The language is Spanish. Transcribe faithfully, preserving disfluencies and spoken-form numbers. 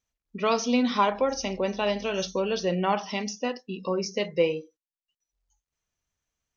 Roslyn Harport se encuentra dentro de los pueblos de North Hempstead y Oyster Bay.